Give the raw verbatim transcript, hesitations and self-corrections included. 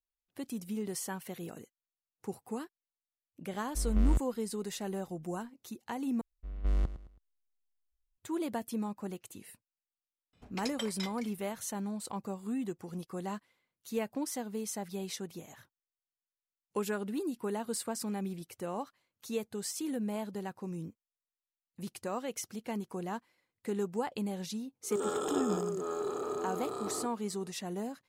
petite ville de Saint-Ferréol. Pourquoi? Grâce au nouveau réseau de chaleur au bois qui alimente tous les bâtiments collectifs. Malheureusement, l'hiver s'annonce encore rude pour Nicolas, qui a conservé sa vieille chaudière. Aujourd'hui, Nicolas reçoit son ami Victor, qui est aussi le maire de la commune. Victor explique à Nicolas que le bois énergie, c'est pour tout le monde. Avec ou sans réseau de chaleur,